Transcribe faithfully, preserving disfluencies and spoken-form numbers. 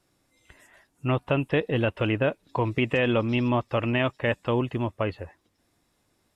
No obstante, en la actualidad compite en los mismos torneos que estos últimos países.